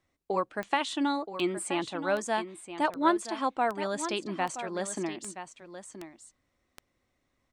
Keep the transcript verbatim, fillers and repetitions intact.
or professional or in professional Santa Rosa in Santa that Rosa wants to help our real estate investor listeners. Investor listeners.